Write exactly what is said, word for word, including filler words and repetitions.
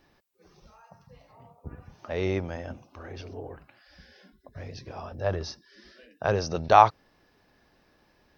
Amen. Praise the Lord. Praise God. That is, that is the doctrine.